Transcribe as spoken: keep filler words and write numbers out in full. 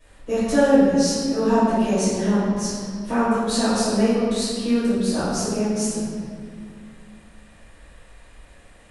The atoners, who had the case in hand, found themselves unable to secure themselves against them.